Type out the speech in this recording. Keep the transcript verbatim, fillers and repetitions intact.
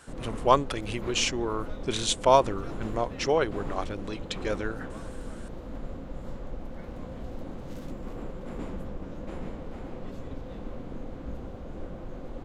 But of one thing he was sure, that his father and Mountjoy were not in league together.